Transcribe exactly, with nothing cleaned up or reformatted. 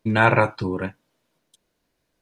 narratore